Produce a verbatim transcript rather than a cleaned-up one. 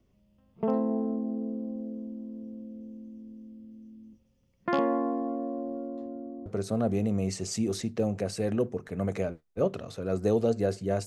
La persona viene y me dice, sí o sí tengo que hacerlo porque no me queda de otra. O sea, las deudas ya, ya